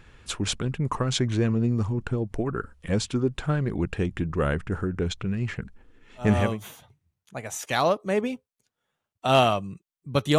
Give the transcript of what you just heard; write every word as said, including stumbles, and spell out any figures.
were spent in cross-examining the hotel porter as to the time it would take to drive to her destination. And having like a scallop, maybe. Um, but the